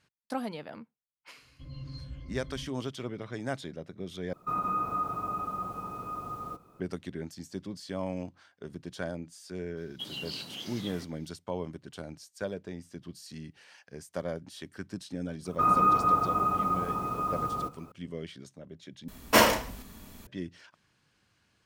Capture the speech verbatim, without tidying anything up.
Trochę nie wiem. Ja to siłą rzeczy robię trochę inaczej, dlatego że ja robię to kierując instytucją, wytyczając, czy też wspólnie z moim zespołem, wytyczając cele tej instytucji, starając się krytycznie analizować cały czas to, co robimy i poddawać to wątpliwość i zastanawiać się, czy nie lepiej.